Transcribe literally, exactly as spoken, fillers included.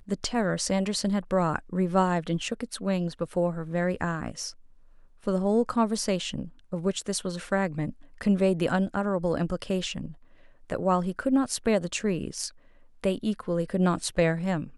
The terror Sanderson had brought revived and shook its wings before her very eyes, for the whole conversation, of which this was a fragment, conveyed the unutterable implication that while he could not spare the trees, they equally could not spare him.